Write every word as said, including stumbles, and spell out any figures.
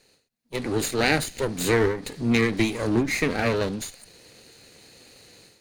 It was last observed near the Aleutian Islands